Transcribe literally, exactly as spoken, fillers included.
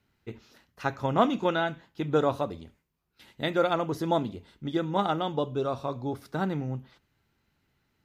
تکانا میکنن که براخا بگیم. یعنی داره الان بسه ما میگه میگه ما الان با براخا گفتنمون